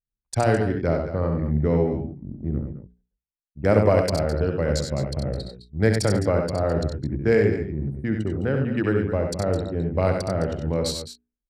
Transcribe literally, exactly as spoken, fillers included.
Tiregate dot com, you can go, you know, you gotta buy tires. Everybody has to buy tires. Next time you buy tires, it could be today, it could be in the future. Whenever you get ready to buy tires again, buy tires, you must